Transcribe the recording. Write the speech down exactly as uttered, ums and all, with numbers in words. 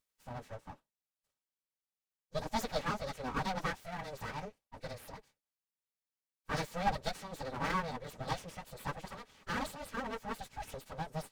so much worse off. Being physically healthy, if you know, are they without fear and anxiety of getting sick? Are they free of addictions and immorality and abusive relationships and selfishness? Honestly, it's hard enough for us as Christians to live this